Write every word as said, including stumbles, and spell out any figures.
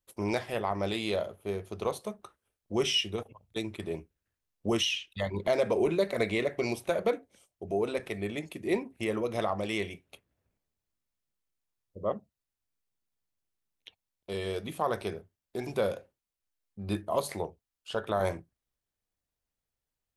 من الناحيه العمليه في في دراستك، وش ده لينكد ان. وش يعني انا بقول لك، انا جاي لك من المستقبل وبقول لك ان لينكد ان هي الواجهه العمليه ليك. تمام. آه، ضيف على كده، انت د- اصلا بشكل عام